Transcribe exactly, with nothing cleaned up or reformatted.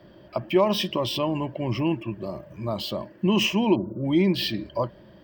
a pior situação no conjunto da nação. No Sul, o índice